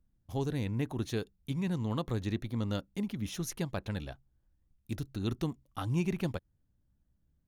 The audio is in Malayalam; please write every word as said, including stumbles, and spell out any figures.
സഹോദരൻ എന്നെക്കുറിച്ച് ഇങ്ങനെ നുണ പ്രചരിപ്പിക്കുമെന്ന് എനിക്ക് വിശ്വസിക്കാൻ പറ്റണില്ല. ഇത് തീർത്തും അംഗീകരിക്കാൻ പ